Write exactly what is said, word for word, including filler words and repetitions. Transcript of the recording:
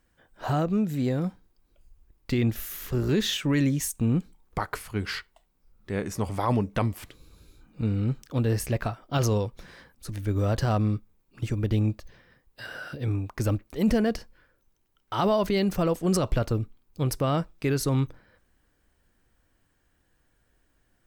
haben wir den frisch releaseden Backfrisch. Der ist noch warm und dampft. Mhm. Und er ist lecker. Also, so wie wir gehört haben, nicht unbedingt äh, im gesamten Internet, aber auf jeden Fall auf unserer Platte. Und zwar geht es um